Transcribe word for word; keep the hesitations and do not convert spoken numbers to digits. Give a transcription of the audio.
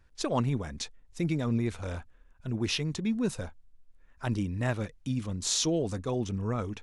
So on he went, thinking only of her, and wishing to be with her. And he never even saw the golden road.